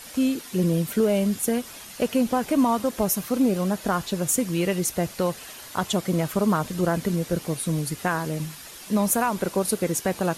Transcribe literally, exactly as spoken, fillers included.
le mie influenze e che in qualche modo possa fornire una traccia da seguire rispetto a ciò che mi ha formato durante il mio percorso musicale. Non sarà un percorso che rispetta la